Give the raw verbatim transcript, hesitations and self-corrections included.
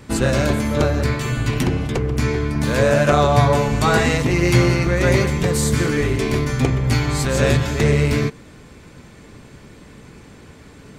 Set flag, that almighty great mystery, said, hey.